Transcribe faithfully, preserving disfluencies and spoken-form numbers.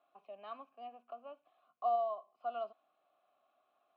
relacionamos con esas cosas o solo los